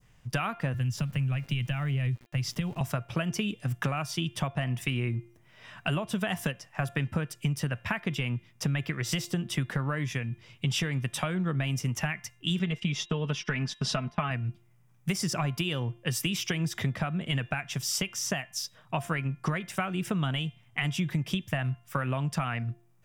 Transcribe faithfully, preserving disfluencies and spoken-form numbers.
Darker than something like D'Addario, they still offer plenty of glassy top end for you. A lot of effort has been put into the packaging to make it resistant to corrosion, ensuring the tone remains intact even if you store the strings for some time. This is ideal as these strings can come in a batch of six sets, offering great value for money, and you can keep them for a long time.